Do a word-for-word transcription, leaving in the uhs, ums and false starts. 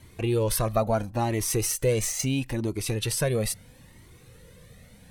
salvaguardare se stessi, credo che sia necessario essere